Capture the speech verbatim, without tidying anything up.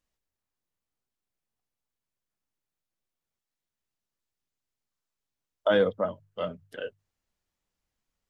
ايوه فاهم فاهم.